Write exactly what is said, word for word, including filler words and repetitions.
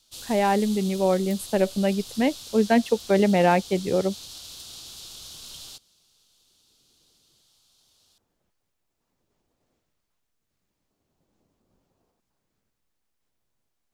Hayalim de New Orleans tarafına gitmek. O yüzden çok böyle merak ediyorum.